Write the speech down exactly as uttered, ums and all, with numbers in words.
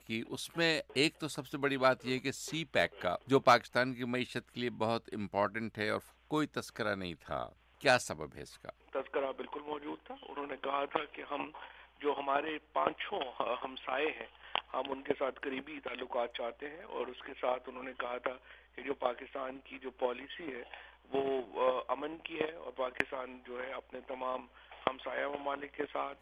कि उसमें एक तो सबसे बड़ी बात यह है कि सी पैक का जो पाकिस्तान की मईशत के लिए बहुत इम्पोर्टेंट है और कोई तस्करा नहीं था, क्या सबब है इसका? तस्करा बिल्कुल मौजूद था। उन्होंने कहा था कि हम जो हमारे पांचों हमसाए हैं हम उनके साथ करीबी ताल्लुकात चाहते हैं, और उसके साथ उन्होंने कहा था कि जो पाकिस्तान की जो पॉलिसी है वो अमन की है और पाकिस्तान जो है अपने तमाम हमसाया ममालिक के साथ